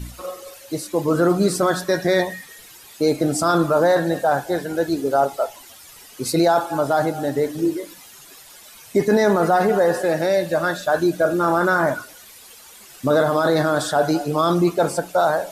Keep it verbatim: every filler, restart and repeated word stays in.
इसको बुजुर्गी समझते थे कि एक इंसान बग़ैर निकाह के ज़िंदगी गुजारता था। इसलिए आप मज़ाहिब में देख लीजिए, कितने मज़ाहिब ऐसे हैं जहाँ शादी करना मना है, मगर हमारे यहाँ शादी इमाम भी कर सकता है,